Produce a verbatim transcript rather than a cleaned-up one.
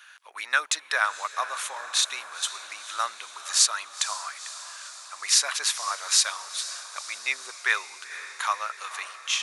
But we noted down what other foreign steamers would leave London with the same tide, and we satisfied ourselves that we knew the build and colour of each.